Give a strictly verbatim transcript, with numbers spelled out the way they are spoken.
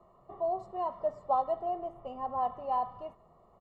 Post में आपका स्वागत है। मैं स्नेहा भारती आपके